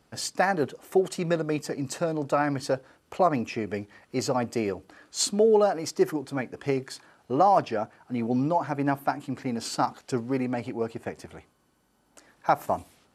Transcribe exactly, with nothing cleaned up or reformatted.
A standard forty millimeter internal diameter plumbing tubing is ideal. Smaller and it's difficult to make the pigs, larger and you will not have enough vacuum cleaner suck to really make it work effectively. Have fun.